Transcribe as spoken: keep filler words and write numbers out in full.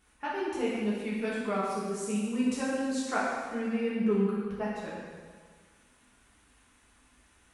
Having taken a few photographs of the scene, we turn and strut through the Ndungu Plateau.